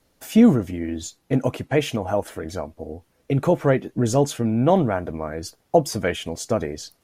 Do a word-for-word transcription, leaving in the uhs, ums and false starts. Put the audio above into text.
Few reviews, in occupational health for example, incorporate results from non-randomized, observational studies.